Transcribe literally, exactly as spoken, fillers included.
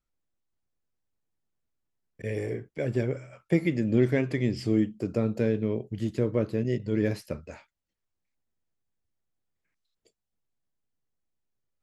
えーあ、じゃあ、北京で乗り換えるときにそういった団体のおじいちゃんおばあちゃんに乗り合わせたんだ。